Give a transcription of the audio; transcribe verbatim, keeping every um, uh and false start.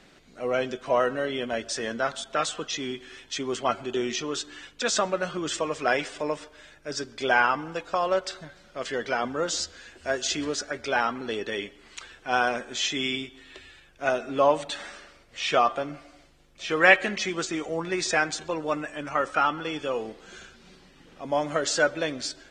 around the corner, you might say, and that's that's what she she was wanting to do. She was just somebody who was full of life, full of, as a glam they call it, if you're glamorous. Uh, she was a glam lady. Uh, she uh, loved shopping. She reckoned she was the only sensible one in her family, though, among her siblings,